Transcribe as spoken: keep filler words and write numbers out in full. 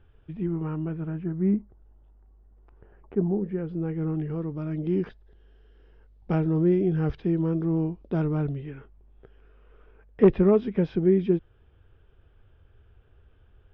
دیدی به محمد رجبی که موجی از نگرانی ها رو برانگیخت، برنامه این هفته من رو در بر میگیرن. اعتراض کسبه